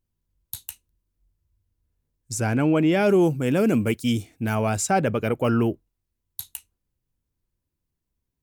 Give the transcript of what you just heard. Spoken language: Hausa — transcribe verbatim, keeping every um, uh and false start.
Zanen wani yaro mai launin baƙi na wasa da baƙar ƙwallo.